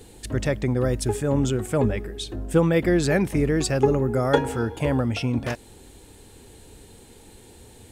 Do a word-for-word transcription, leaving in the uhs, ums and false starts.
protecting the rights of films or filmmakers. Filmmakers and theaters had little regard for camera machine patents.